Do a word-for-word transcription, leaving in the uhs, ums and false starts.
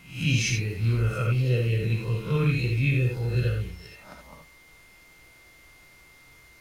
difficile di una famiglia di agricoltori che vive poveramente.